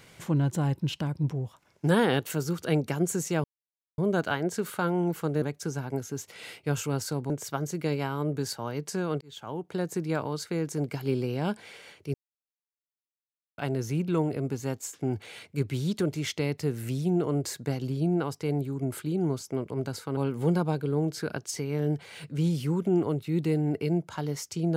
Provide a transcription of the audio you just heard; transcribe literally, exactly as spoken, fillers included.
fünfhundert Seiten starken Buch. Na, er hat versucht, ein ganzes Jahrhundert einzufangen, von dem weg zu sagen, es ist Joshua Sobol in den zwanziger Jahren bis heute. Und die Schauplätze, die er auswählt, sind Galiläa, die eine Siedlung im besetzten Gebiet, und die Städte Wien und Berlin, aus denen Juden fliehen mussten. Und um das von Sobol wunderbar gelungen zu erzählen, wie Juden und Jüdinnen in Palästina